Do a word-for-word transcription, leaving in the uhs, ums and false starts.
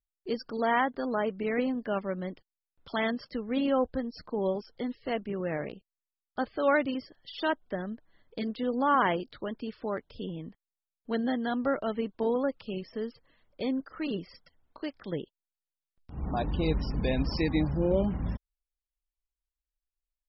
is glad the Liberian government plans to reopen schools in February. Authorities shut them in July twenty fourteen, when the number of Ebola cases increased quickly. My kids been sitting home.